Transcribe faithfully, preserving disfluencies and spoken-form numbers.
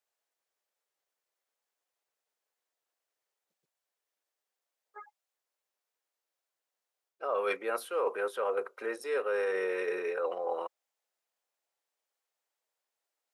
Ah oui, bien sûr, bien sûr, avec plaisir et on